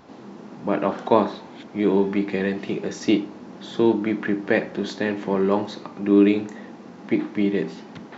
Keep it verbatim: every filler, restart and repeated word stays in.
but of course you will be guaranteed A seat so be prepared to stand for longs during peak periods